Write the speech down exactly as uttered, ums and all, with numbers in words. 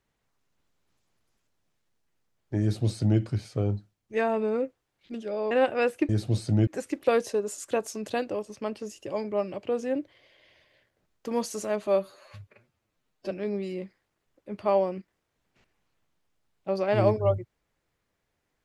Nee, es muss symmetrisch sein. Ja, ne? Finde ich auch. Ja, aber es Nee, gibt, es muss symmetrisch. es gibt Leute, das ist gerade so ein Trend auch, dass manche sich die Augenbrauen abrasieren. Du musst es einfach dann irgendwie empowern. Also eine Augenbraue Nee. geht.